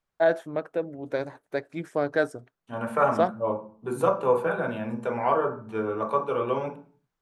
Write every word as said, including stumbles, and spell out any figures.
قاعد في مكتب وتحت تكييف وهكذا، أنا فاهمك صح؟ آه، بالضبط هو فعلًا يعني أنت مُعرّض لا قدّر الله ممكن